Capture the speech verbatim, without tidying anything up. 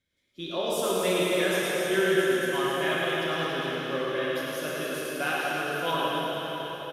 He also made guest appearances on family television programs such as Bachelor Fun,